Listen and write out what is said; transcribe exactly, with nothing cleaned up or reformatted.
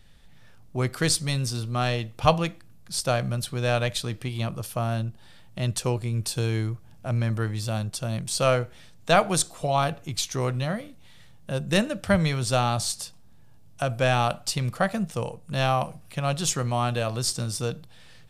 where Chris Minns has made public statements without actually picking up the phone and talking to a member of his own team. So that was quite extraordinary. Uh, then the Premier was asked about Tim Krakenthorpe. Now, can I just remind our listeners that